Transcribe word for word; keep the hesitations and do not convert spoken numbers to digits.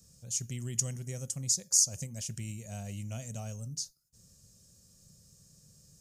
that should be rejoined with the other twenty-six. I think there should be a United Island.